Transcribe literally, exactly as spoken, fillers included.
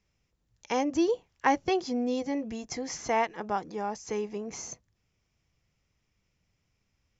Andy, I think you needn't be too sad about your savings.